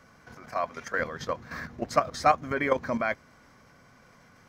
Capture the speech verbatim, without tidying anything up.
to the top of the trailer. So we'll stop the video, come back.